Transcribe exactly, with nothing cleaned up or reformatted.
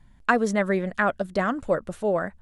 I was never even out of Downport before.